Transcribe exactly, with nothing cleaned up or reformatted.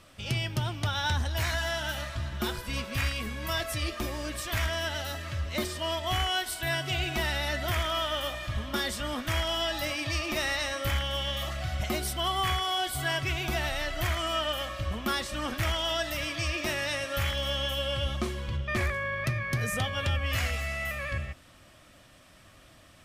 إمام أهلا وقتی فیمتی کوچه عشق و عشقیه دا مجنون و لیلیه دا عشق و عشقیه دا مجنون و لیلیه دا زغلامی